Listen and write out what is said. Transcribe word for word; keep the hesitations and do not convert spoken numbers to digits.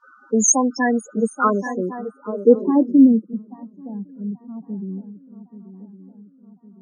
and sometimes dishonesty. They tried to make a fast buck on the property.